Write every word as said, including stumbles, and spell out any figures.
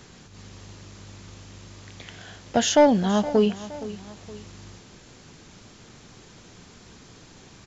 пошел на хуй